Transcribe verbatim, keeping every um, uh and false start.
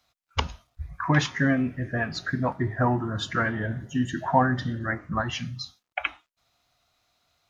Equestrian events could not be held in Australia due to quarantine regulations.